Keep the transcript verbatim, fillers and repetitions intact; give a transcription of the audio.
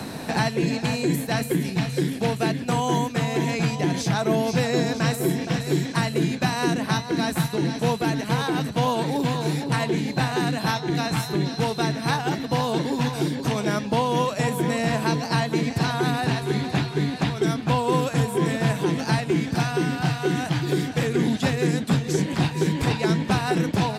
علی نیست دستی بود نامه در شراب مستی. علی بر حق است و بود حق با او. علی بر حق است و بود حق با او. کنم با اذن حق علی پر، کنم با اذن حق علی پر. به روی دوش پیغمبر